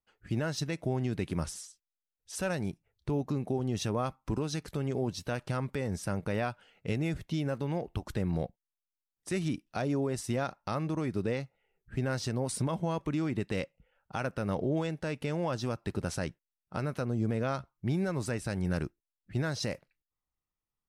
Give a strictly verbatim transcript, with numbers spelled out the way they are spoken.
フィナンシェで購入できます。さらに、トークン購入者はプロジェクトに応じたキャンペーン参加や エヌエフティー などの特典も。ぜひ iOS や Android でフィナンシェのスマホアプリを入れて新たな応援体験を味わってください。あなたの夢がみんなの財産になる。フィナンシェ。